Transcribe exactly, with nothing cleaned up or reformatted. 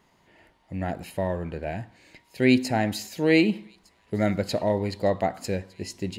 and write the four under there. three times three, remember to always go back to this digit